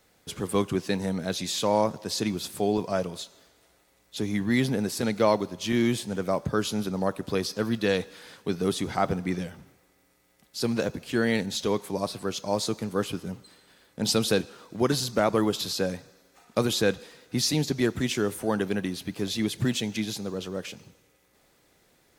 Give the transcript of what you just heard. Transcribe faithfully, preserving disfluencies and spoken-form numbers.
was provoked within him as he saw that the city was full of idols. So he reasoned in the synagogue with the Jews and the devout persons in the marketplace every day with those who happened to be there. Some of the Epicurean and Stoic philosophers also conversed with him. And some said, "What does this babbler wish to say?" Others said, "He seems to be a preacher of foreign divinities because he was preaching Jesus and the resurrection."